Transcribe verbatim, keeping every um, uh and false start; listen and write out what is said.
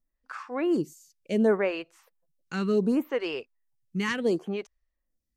increase in the rates of obesity. Natalie, can you